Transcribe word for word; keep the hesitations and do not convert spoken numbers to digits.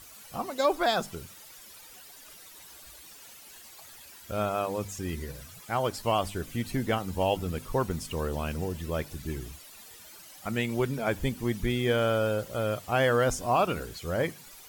I'm gonna go faster. Uh, let's see here. Alex Foster, if you two got involved in the Corbin storyline, what would you like to do? I mean, wouldn't I think we'd be uh, uh, I R S auditors, right?